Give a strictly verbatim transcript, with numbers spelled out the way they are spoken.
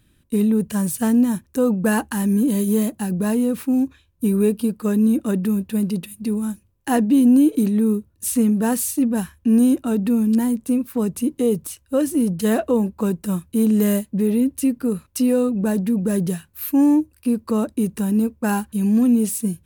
ìlú Tanzania tó gba àmì-ẹ̀yẹ àgbáyé fún ìwé kíkọ ní ọdún twenty twenty-one. A bí i ní ìlú Zanzibar ní ọdún nineteen forty-eight, ó sì jẹ́ òǹkọ̀tàn ilẹ̀ Bírítíkò tí ó gbajúgbajà fún kíkọ ìtàn nípa ìmúnisìn